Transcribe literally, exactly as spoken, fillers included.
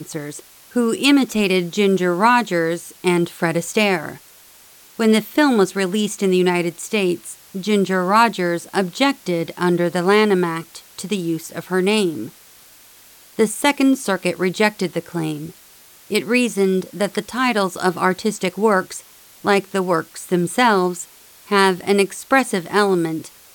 dancers who imitated Ginger Rogers and Fred Astaire. When the film was released in the United States, Ginger Rogers objected under the Lanham Act to the use of her name. The Second Circuit rejected the claim. It reasoned that the titles of artistic works, like the works themselves, have an expressive element